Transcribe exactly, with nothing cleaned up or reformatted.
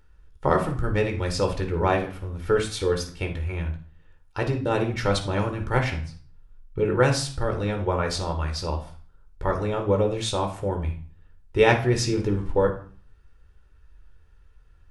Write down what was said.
Far from permitting myself to derive it from the first source that came to hand, I did not even trust my own impressions, but it rests partly on what I saw myself, partly on what others saw for me. The accuracy of the report